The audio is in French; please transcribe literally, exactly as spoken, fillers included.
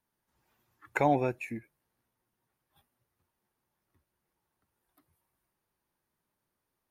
Quand vas-tu ?